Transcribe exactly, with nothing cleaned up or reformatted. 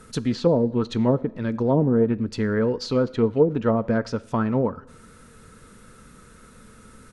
to be solved was to market an agglomerated material so as to avoid the drawbacks of fine ore.